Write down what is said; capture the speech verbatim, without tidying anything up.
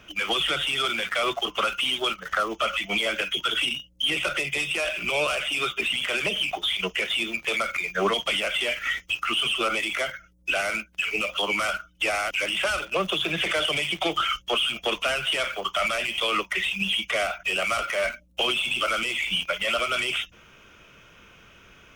Tu negocio ha sido el mercado corporativo, el mercado patrimonial de alto perfil, y esa tendencia no ha sido específica de México, sino que ha sido un tema que en Europa y Asia, incluso en Sudamérica, la han de alguna forma ya realizado, ¿no? Entonces, en ese caso, México, por su importancia, por tamaño y todo lo que significa de la marca hoy Citibanamex y mañana Banamex,